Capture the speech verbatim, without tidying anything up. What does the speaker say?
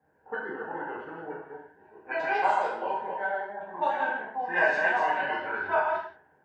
Quickly, they're going to assume what it's a chocolate loaf you got in there. Yeah, that's all I can do.